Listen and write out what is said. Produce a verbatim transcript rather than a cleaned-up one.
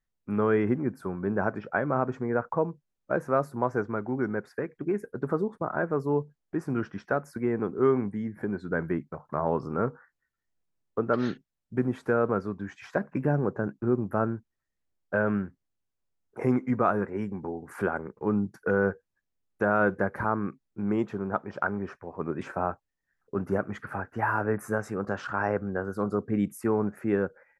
neu hingezogen bin, da hatte ich einmal, habe ich mir gedacht, komm, weißt du was, du machst jetzt mal Google Maps weg. Du gehst, du versuchst mal einfach so ein bisschen durch die Stadt zu gehen und irgendwie findest du deinen Weg noch nach Hause, ne? Und dann bin ich da mal so durch die Stadt gegangen und dann irgendwann ähm, hängen überall Regenbogenflaggen. Und äh, da, da kam ein Mädchen und hat mich angesprochen und ich war, und die hat mich gefragt, ja, willst du das hier unterschreiben? Das ist unsere Petition für